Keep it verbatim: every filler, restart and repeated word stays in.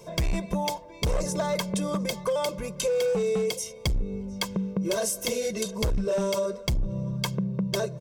People, this life to be complicated. You are still the good Lord.